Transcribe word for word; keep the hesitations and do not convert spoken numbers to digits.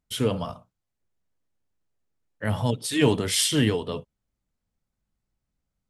社嘛，然后基友的室友的